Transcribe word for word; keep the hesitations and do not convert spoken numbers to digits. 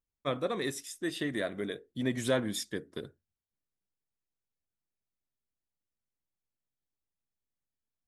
Vardır ama eskisi de şeydi yani böyle yine güzel bir bisikletti.